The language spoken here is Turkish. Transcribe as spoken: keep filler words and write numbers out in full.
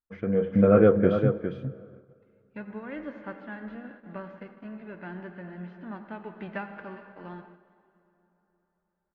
hoşlanıyorsun? Neler yapıyorsun? Neler yapıyorsun? Ya bu arada satrancı bahsettiğin gibi ben de denemiştim. Hatta bu bir dakikalık olan